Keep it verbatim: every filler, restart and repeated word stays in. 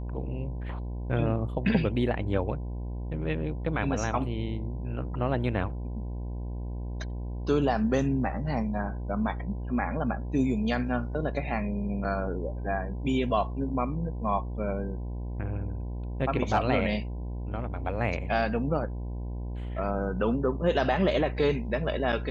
cũng Ừm. ờ, không không được đi lại nhiều á. Cái cái cái mảng Nhưng mà bạn làm xong thì nó nó là như nào? tôi làm bên mảng hàng à, và mảng mảng là mảng tiêu dùng nhanh hơn, tức là cái hàng à, gọi là bia bọt, nước mắm, nước ngọt, ờ, À, cái hóa kiểu mỹ bán phẩm rồi lẻ, nè. nó là mảng bán lẻ. À, đúng rồi. Ờ, đúng đúng, thế là bán lẻ là kênh, đáng lẽ là